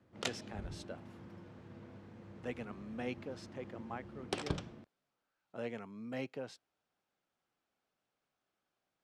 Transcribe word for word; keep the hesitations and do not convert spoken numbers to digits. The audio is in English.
this kind of stuff. They're going to make us take a microchip? Are they going to make us